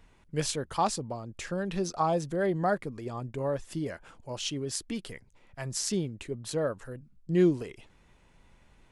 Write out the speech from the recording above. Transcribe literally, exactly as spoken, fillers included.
Mister Casaubon turned his eyes very markedly on Dorothea while she was speaking, and seemed to observe her newly.